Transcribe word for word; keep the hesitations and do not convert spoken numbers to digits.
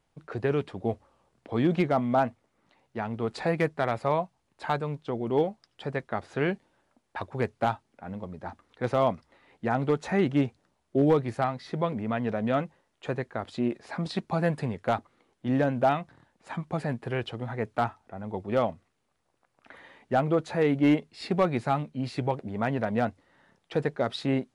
그대로 두고 보유기간만 양도 차익에 따라서 차등적으로 최대값을 바꾸겠다라는 겁니다. 그래서 양도 차익이 오억 이상 십억 미만이라면 최대값이 삼십 퍼센트니까 일 년당 삼 퍼센트를 적용하겠다라는 거고요. 양도 차익이 십억 이상 이십억 미만이라면 최대값이